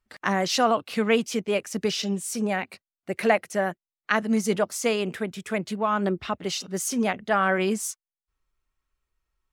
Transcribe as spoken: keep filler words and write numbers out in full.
Uh, Charlotte curated the exhibition Signac, the Collector, at the Musée d'Orsay in twenty twenty-one and published the Signac Diaries.